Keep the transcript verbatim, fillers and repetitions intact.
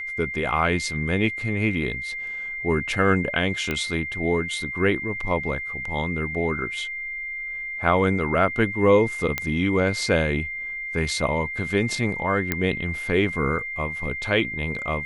that the eyes of many Canadians were turned anxiously towards the great republic upon their borders. How in the rapid growth of the U S A, they saw a convincing argument in favor of a tightening of